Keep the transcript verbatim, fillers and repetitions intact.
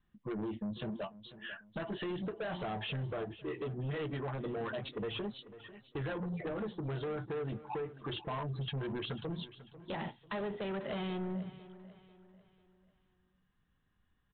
relief in symptoms. Not to say it's the best option, but it, it may be one of the more expeditious. Is that what you noticed? Was there a fairly quick response in terms of your symptoms? Yes, I would say within